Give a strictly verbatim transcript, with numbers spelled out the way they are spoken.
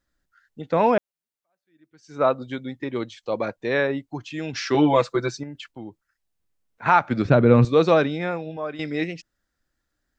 Então, é fácil ir pra esses lados de- do interior de Taubaté e curtir um show, umas coisas assim, tipo, rápido, sabe? Era umas duas horinhas, uma horinha e meia, a gente